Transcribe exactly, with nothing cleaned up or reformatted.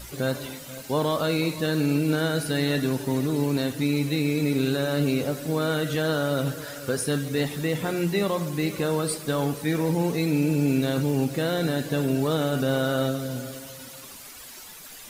ورأيت الناس يدخلون في دين الله أفواجا فسبح بحمد ربك واستغفره إنه كان توابا.